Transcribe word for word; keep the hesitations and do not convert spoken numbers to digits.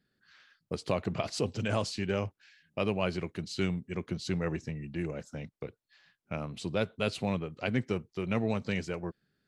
let's talk about something else, you know, otherwise it'll consume, it'll consume everything you do, I think. But um, so that, that's one of the, I think the, the number one thing is that we're